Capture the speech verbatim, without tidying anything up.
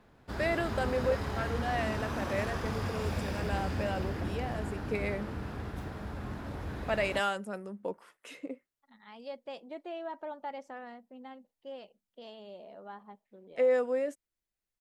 pero también voy a tomar una de la carrera que es Introducción a la Pedagogía, así que para ir avanzando un poco. Ah, yo te, yo te iba a preguntar eso al final, ¿qué, qué vas a estudiar? Eh, voy a